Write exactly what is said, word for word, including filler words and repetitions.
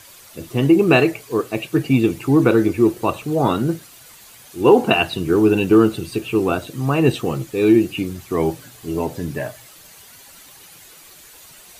Attending a medic or expertise of two or better gives you a plus one. Low passenger with an endurance of six or less, minus one. Failure to achieve the throw results in death.